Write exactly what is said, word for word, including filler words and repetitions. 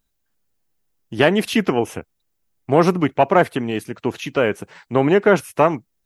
Я не вчитывался. Может быть, поправьте меня, если кто вчитается. Но мне кажется, там